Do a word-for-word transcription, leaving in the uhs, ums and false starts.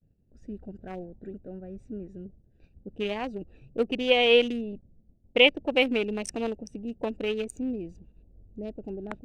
consegui comprar outro, então vai esse mesmo. Porque é azul. Eu queria ele preto com vermelho, mas como eu não consegui, comprei esse mesmo, né? Pra combinar com